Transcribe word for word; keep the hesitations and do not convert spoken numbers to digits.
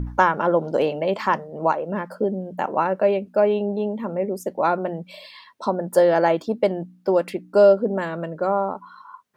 ตามอารมณ์ตัวเองได้ทันไวมากขึ้นแต่ว่าก็ยังก็ยิ่งยิ่งทำให้รู้สึกว่ามันพอมันเจออะไรที่เป็นตัว trigger ขึ้นมามันก็